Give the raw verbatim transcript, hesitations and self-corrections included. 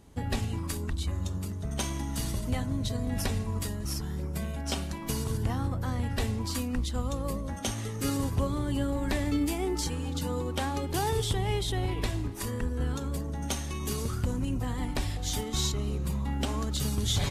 一壶酒，酿成醋的酸也解不了爱恨情仇。如果有人念起抽刀断水，水任自流，如何明白是谁默默承受？